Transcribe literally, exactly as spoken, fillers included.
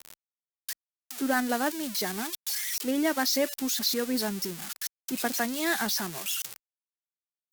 Durant l'edat mitjana, l'illa va ser possessió bizantina i pertanyia a Samos.